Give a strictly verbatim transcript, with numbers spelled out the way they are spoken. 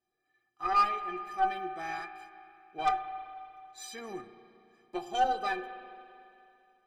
I am coming back, what? Soon. Behold, I'm